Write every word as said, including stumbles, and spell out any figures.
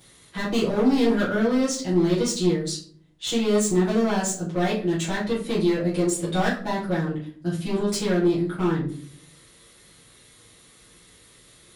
Happy only in her earliest and latest years, she is nevertheless a bright and attractive figure against the dark background of feudal tyranny and crime.